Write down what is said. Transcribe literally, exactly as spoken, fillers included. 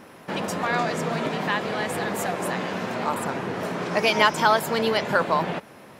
I think tomorrow is going to be fabulous, and I'm so excited. Awesome. Okay, now tell us when you went purple.